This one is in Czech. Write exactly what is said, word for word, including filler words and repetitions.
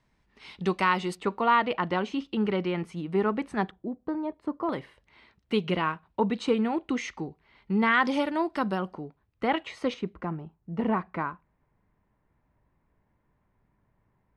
Dokáže z čokolády a dalších ingrediencí vyrobit snad úplně cokoliv. Tygra, obyčejnou tušku, nádhernou kabelku, terč se šipkami, draka.